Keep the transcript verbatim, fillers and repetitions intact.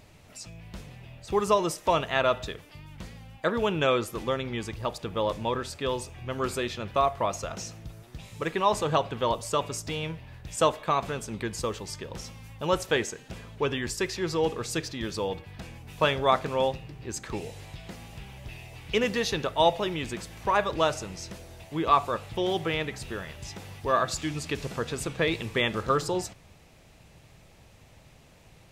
So what does all this fun add up to? Everyone knows that learning music helps develop motor skills, memorization, and thought process. But it can also help develop self-esteem, self-confidence, and good social skills. And let's face it, whether you're six years old or sixty years old, playing rock and roll is cool. In addition to All Play Music's private lessons, we offer a full band experience where our students get to participate in band rehearsals,